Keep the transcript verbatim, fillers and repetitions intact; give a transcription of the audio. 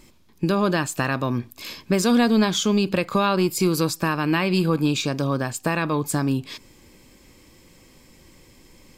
Dohoda s Tarabom. Bez ohľadu na šumy pre koalíciu zostáva najvýhodnejšia dohoda s Tarabovcami,